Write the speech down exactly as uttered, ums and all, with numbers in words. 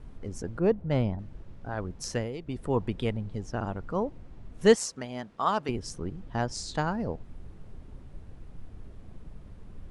is a good man, I would say, before beginning his article. This man obviously has style.